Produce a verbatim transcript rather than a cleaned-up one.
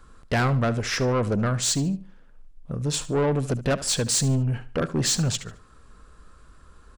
Down by the shore of the Nares Sea, this world of the depths had seemed darkly sinister.